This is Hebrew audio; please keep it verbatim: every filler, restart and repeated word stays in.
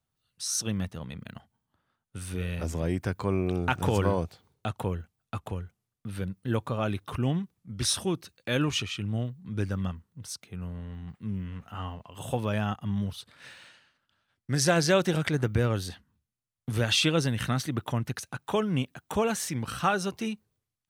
עשרים מטר ממנו. ו... אז ראית כל הזוועות. הכל, הכל. ולא קרה לי כלום, בזכות אלו ששילמו בדמם. אז כאילו, הרחוב היה עמוס. מזעזע אותי רק לדבר על זה. והשיר הזה נכנס לי בקונטקסט. הכל, הכל השמחה הזאת